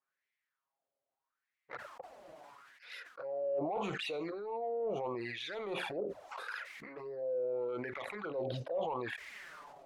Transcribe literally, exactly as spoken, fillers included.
Euh, moi, du piano, j'en ai jamais fait, mais, euh, mais par contre, de la guitare, j'en ai fait.